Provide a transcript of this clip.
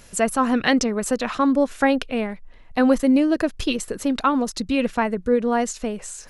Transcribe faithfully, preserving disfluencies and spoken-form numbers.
as I saw him enter with such a humble, frank air, and with a new look of peace that seemed almost to beautify the brutalized face.